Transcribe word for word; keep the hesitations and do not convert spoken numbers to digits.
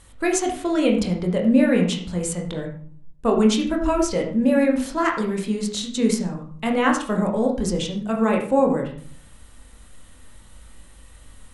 Grace had fully intended that Miriam should play center, but when she proposed it, Miriam flatly refused to do so and asked for her old position of right forward.